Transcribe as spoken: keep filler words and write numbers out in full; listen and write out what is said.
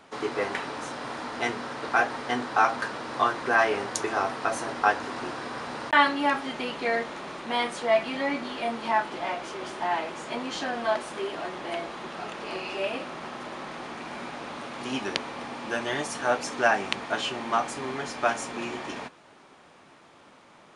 dependence, and, uh, and act on client's behalf as an advocate. Um, you have to take your meds regularly and you have to exercise, and you shall not stay on bed. Okay? Okay? Leader. The nurse helps client assume maximum responsibility